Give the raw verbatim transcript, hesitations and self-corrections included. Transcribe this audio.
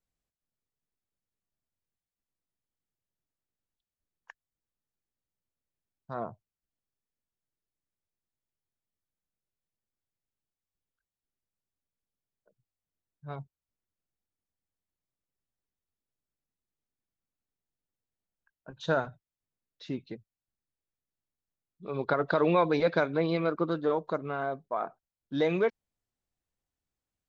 हाँ। हाँ। अच्छा। ठीक है। मैं कर, करूंगा भैया, करना ही है मेरे को तो, जॉब करना है। लैंग्वेज